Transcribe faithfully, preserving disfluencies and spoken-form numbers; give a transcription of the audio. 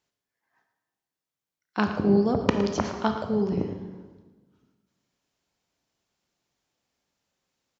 Акула против акулы.